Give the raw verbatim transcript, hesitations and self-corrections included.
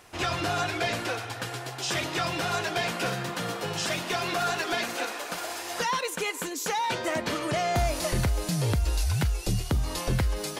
Grab his gifts and shake that booty.